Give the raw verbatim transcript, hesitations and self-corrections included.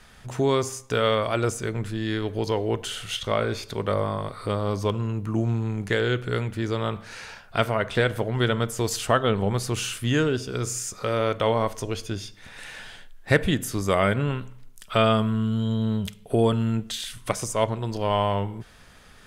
Kurs, der alles irgendwie rosa-rot streicht oder äh, Sonnenblumengelb irgendwie, sondern einfach erklärt, warum wir damit so strugglen, warum es so schwierig ist, äh, dauerhaft so richtig happy zu sein ähm, und was es auch mit unserer